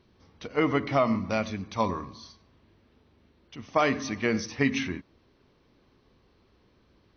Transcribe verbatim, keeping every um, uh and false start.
to overcome that intolerance, to fight against hatred,